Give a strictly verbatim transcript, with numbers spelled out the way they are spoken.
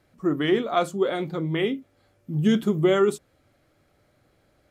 prevail as we enter May due to various